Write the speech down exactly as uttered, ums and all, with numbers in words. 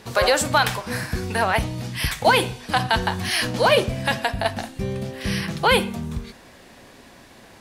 Пойдешь в банку? Давай. Ой! Ой! Ой!